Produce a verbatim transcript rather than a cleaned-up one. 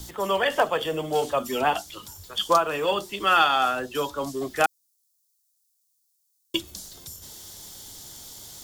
Secondo me sta facendo un buon campionato, la squadra è ottima, gioca un buon calcio.